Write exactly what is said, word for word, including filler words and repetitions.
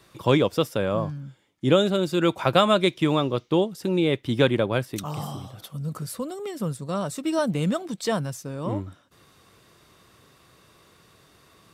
거의 없었어요. 음. 이런 선수를 과감하게 기용한 것도 승리의 비결이라고 할 수 있겠습니다. 아, 저는 그 손흥민 선수가 수비가 한 네 명 붙지 않았어요. 음.